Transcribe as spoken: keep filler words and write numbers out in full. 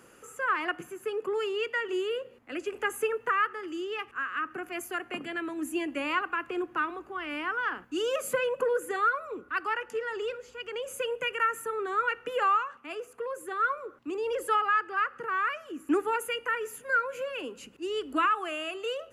Ela precisa ser incluída ali, ela tinha que estar sentada ali, a, a professora pegando a mãozinha dela, batendo palma com ela. Isso é inclusão. Agora aquilo ali não chega nem a ser integração não, é pior, é exclusão. Menino isolado lá atrás. Não vou aceitar isso não, gente. E igual ele,